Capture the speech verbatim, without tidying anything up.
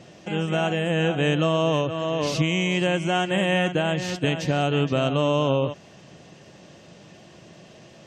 وره ولا شیر زن دشت کربلا